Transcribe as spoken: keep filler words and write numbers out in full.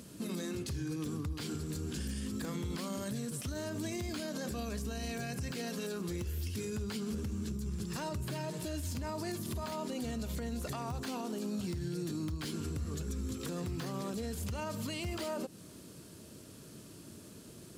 Too. Come on, it's lovely weather for a sleigh ride together with you. Outside the snow is falling and the friends are calling you. Come on, it's lovely weather.